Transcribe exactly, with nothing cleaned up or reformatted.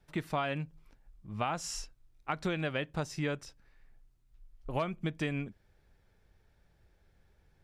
gefallen, was aktuell in der Welt passiert, räumt mit den